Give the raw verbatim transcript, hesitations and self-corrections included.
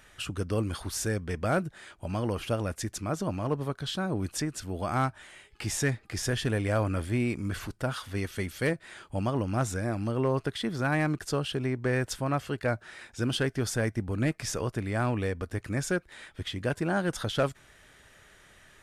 שהוא גדול מחוסה בבד, הוא אמר לו, אפשר להציץ מה זה? הוא אמר לו, בבקשה, הוא הציץ והוא ראה כיסא, כיסא של אליהו הנביא מפותח ויפהפה. הוא אמר לו, מה זה? הוא אמר לו, תקשיב, זה היה המקצוע שלי בצפון אפריקה. זה מה שהייתי עושה, הייתי בונה כיסאות אליהו לבתי כנסת, וכשהגעתי לארץ חשב